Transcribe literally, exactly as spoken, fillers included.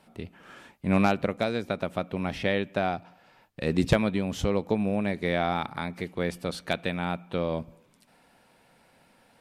In un altro caso è stata fatta una scelta eh, diciamo di un solo comune, che ha anche questo scatenato